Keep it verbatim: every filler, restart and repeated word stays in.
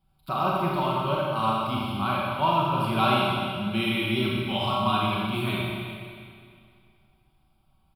استاد کے طور پر آپ کی حمایت اور پذیرائی میرے لیے بہت معنی رکھتی ہیں۔